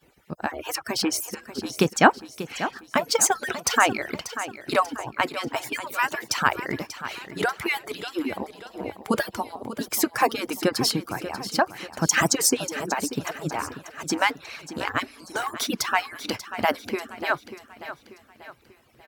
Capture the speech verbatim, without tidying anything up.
해석하실 수 있겠죠? I'm just a little tired. 이런 거 아니면 I feel rather tired. 이런 표현들이 보다 더 익숙하게 느껴지실 거예요. 그렇죠? 더 자주 쓰이는 말이긴 합니다. 하지만 I'm low-key tired 라는 표현은요.